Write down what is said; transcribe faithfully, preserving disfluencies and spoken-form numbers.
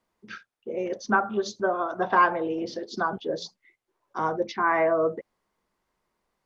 Okay, it's not just the, the family, so it's not just uh, the child.